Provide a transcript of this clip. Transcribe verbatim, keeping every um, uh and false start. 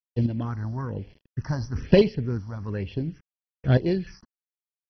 in the modern world, because the face of those revelations uh, is